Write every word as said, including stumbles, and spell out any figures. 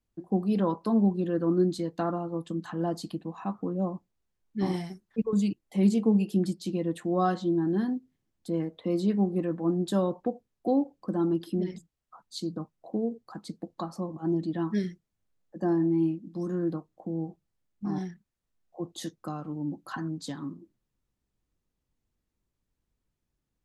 고기를 어떤 고기를 넣는지에 따라서 좀 달라지기도 하고요. 어 네. 돼지고지 돼지고기 김치찌개를 좋아하시면은 이제 돼지고기를 먼저 볶고 그다음에 네. 김치 같이 넣고 같이 볶아서 마늘이랑 네. 그다음에 물을 넣고 어 네. 고춧가루 뭐 간장